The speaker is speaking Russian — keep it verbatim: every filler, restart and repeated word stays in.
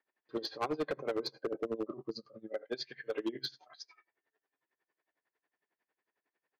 Мисс Франзи, которая выступит от имени Группы западноевропейских и других государств.